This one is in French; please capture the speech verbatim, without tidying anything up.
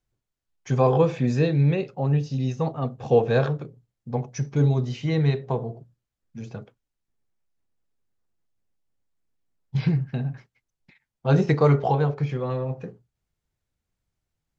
Tu vas refuser, mais en utilisant un proverbe. Donc, tu peux le modifier, mais pas beaucoup. Juste un peu. Vas-y, c'est quoi le proverbe que tu vas inventer?